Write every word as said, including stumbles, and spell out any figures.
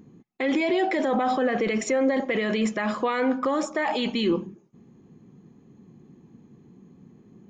El diario quedó bajo la dirección del periodista Juan Costa y Diu.